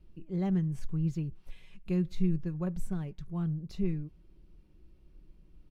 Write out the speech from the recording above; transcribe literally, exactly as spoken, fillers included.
lemon squeezy, go to the website one two